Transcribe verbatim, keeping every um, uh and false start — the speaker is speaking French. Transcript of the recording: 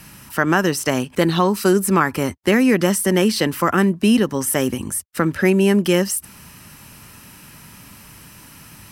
For Mother's Day, then Whole Foods Market. They're your destination for unbeatable savings. From premium gifts